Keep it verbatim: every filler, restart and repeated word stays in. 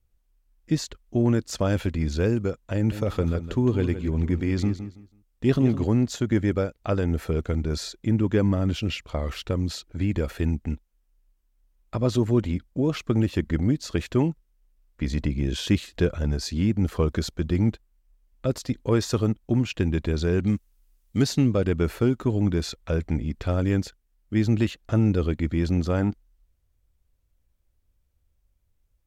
ist ohne Zweifel dieselbe einfache Naturreligion gewesen, deren Grundzüge wir bei allen Völkern des indogermanischen Sprachstamms wiederfinden. Aber sowohl die ursprüngliche Gemütsrichtung, wie sie die Geschichte eines jeden Volkes bedingt, als die äußeren Umstände derselben müssen bei der Bevölkerung des alten Italiens wesentlich andere gewesen sein,